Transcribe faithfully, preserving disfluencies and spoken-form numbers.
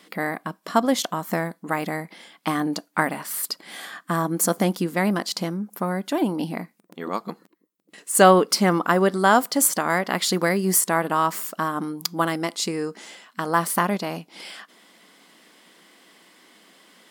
a published author, writer, and artist. Um, so thank you very much, Tim, for joining me here. You're welcome. So, Tim, I would love to start actually where you started off um, when I met you uh, last Saturday.